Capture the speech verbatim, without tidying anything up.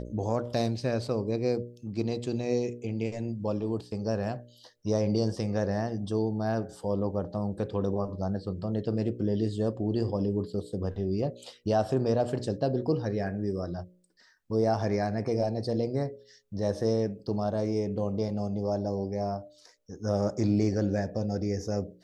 बहुत टाइम से ऐसा हो गया कि गिने चुने इंडियन बॉलीवुड सिंगर हैं या इंडियन सिंगर हैं जो मैं फॉलो करता हूँ, उनके थोड़े बहुत गाने सुनता हूँ। नहीं तो मेरी प्लेलिस्ट जो है पूरी हॉलीवुड से उससे भरी हुई है। या फिर मेरा फिर चलता है बिल्कुल हरियाणवी वाला। वो या हरियाणा के गाने चलेंगे, जैसे तुम्हारा ये डोंडिया नोनी वाला हो गया, इलीगल वेपन और ये सब।